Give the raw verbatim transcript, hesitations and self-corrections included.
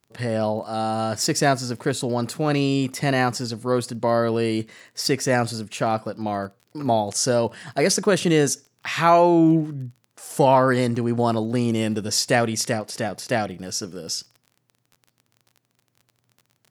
Pale, uh, six ounces of Crystal one twenty, ten ounces of roasted barley, six ounces of chocolate mar- malt. So I guess the question is, how far in do we want to lean into the stouty, stout, stout, stoutiness of this?